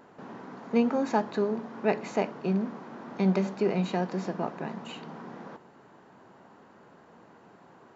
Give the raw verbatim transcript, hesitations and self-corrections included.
Lengkong Satu Rucksack Inn and Destitute and Shelter Support Branch